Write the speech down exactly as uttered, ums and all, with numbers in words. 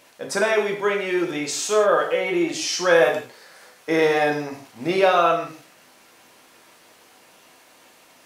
And today we bring you the Suhr eighties Shred in neon